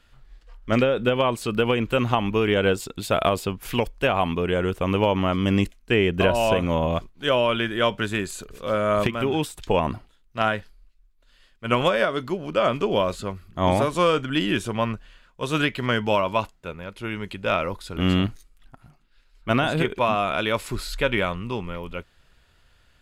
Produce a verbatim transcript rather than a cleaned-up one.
Men det, det var alltså det var inte en hamburgare, alltså flottiga hamburgare, utan det var med, med nyttig dressing ja, och ja, ja precis. Uh, Fick men... du ost på han? Nej. Men de var jävligt goda ändå alltså. Ja. Och sen så det blir ju så man och så dricker man ju bara vatten. Jag tror det är mycket där också liksom. Mm. Men jag skippa, hur... eller jag fuskade ju ändå med att dricka.